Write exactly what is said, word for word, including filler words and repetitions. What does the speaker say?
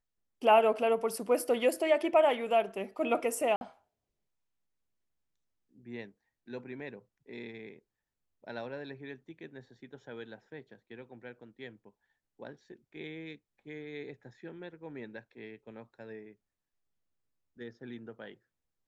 Claro, claro, por supuesto. Yo estoy aquí para ayudarte, con lo que sea. Bien, lo primero, eh, a la hora de elegir el ticket necesito saber las fechas, quiero comprar con tiempo. ¿Cuál se- qué, qué estación me recomiendas que conozca de, de ese lindo país?